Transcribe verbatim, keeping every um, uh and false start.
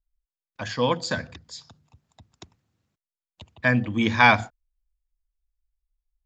a short circuit. And we have